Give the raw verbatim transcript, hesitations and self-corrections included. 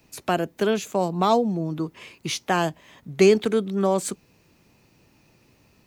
para transformar o mundo está dentro do nosso